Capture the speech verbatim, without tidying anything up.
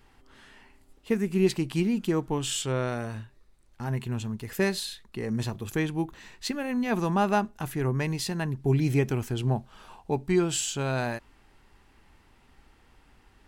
Χαίρετε κυρίες και κύριοι, και όπως ε, ανακοινώσαμε και χθες και μέσα από το Facebook, σήμερα είναι μια εβδομάδα αφιερωμένη σε έναν πολύ ιδιαίτερο θεσμό, ο οποίος ε,